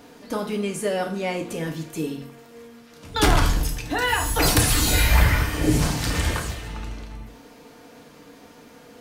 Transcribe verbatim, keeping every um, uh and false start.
Tendunhezer n'y a été invité.